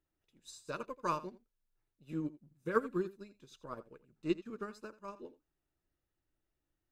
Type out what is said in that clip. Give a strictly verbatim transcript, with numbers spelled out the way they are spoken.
You set up a problem, you very briefly describe what you did to address that problem,